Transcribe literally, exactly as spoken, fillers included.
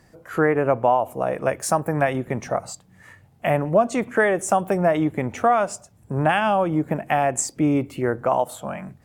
created a ball flight, like something that you can trust. And once you've created something that you can trust, now you can add speed to your golf swing.